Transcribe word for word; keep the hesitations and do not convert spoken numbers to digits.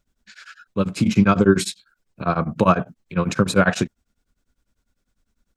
love teaching others. Uh, but, you know, in terms of actually